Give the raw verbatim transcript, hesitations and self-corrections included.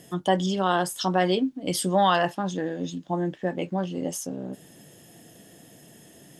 un tas de livres à se trimballer et souvent à la fin je je les prends même plus avec moi, je les laisse, heu